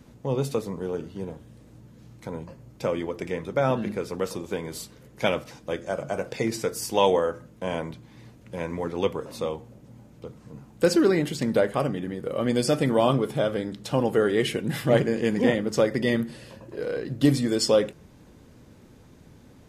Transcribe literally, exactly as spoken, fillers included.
Well, this doesn't really, you know, kind of tell you what the game's about mm-hmm. because the rest of the thing is kind of like at a, at a pace that's slower and and more deliberate. So, but you know. That's a really interesting dichotomy to me, though. I mean, there's nothing wrong with having tonal variation, right, in, in the yeah. game. It's like the game uh, gives you this like